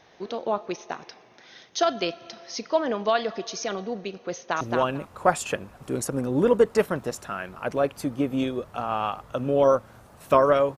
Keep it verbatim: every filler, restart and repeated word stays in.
o acquistato. Ciò detto, siccome non voglio che ci siano dubbi in quest'Aula. One question. I'm doing something a little bit different this time. I'd like to give you uh, a more thorough